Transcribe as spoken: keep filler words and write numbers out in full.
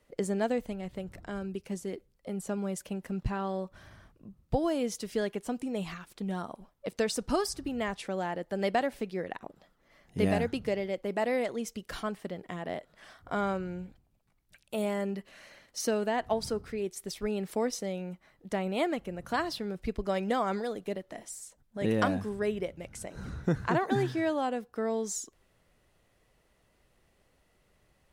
is another thing, I think, um, because it in some ways can compel boys to feel like it's something they have to know. If they're supposed to be natural at it, then they better figure it out. They yeah. better be good at it. They better at least be confident at it. Um, and so that also creates this reinforcing dynamic in the classroom of people going, no, I'm really good at this. Like, yeah. I'm great at mixing. I don't really hear a lot of girls